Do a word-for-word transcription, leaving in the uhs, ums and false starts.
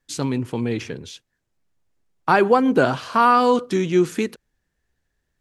some informations. I wonder, how do you fit